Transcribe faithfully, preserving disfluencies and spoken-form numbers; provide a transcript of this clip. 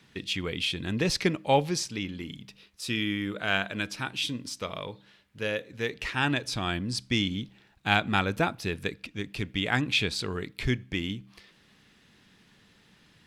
situation. And this can obviously lead to uh, an attachment style that that can at times be uh, maladaptive, that, that could be anxious, or it could be